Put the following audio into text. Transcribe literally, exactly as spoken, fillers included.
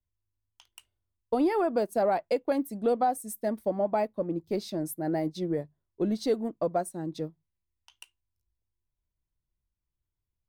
Onye webatara ekwentị Global System for Mobile Communications na Nigeria? Olusegun Obasanjo.